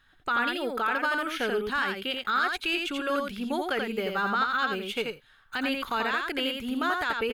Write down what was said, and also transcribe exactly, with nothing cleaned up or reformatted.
પાણી ઉકાળવાનું શરૂ થાય કે આંચ કે ચૂલો ધીમો કરી દેવામાં આવે છે અને ખોરાકને ધીમા તાપે